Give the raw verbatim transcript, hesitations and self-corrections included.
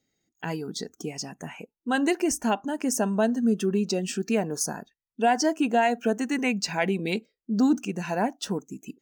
आयोजित किया जाता है। मंदिर की स्थापना के संबंध में जुड़ी जनश्रुति अनुसार राजा की गाय प्रतिदिन एक झाड़ी में दूध की धारा छोड़ती थी।